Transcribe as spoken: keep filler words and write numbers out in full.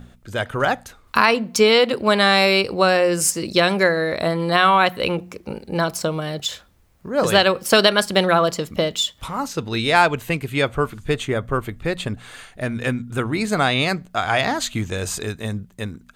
Is that correct? I did when I was younger, and now I think not so much. Really? Is that a, so that must have been relative pitch. Possibly, yeah. I would think if you have perfect pitch, you have perfect pitch. And and, and the reason I am, I ask you this, and and